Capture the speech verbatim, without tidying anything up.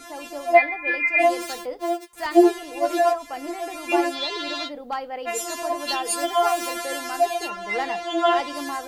சௌசௌ நல்ல விளைச்சல் ஏற்பட்டு சந்தையில் ஒரு கிலோ பன்னிரண்டு ரூபாய் முதல் இருபது ரூபாய் வரை விற்கப்படுவதால் விவசாயிகள் பெரும் மகிழ்ச்சி அடைந்துள்ளனர். அதிகமாக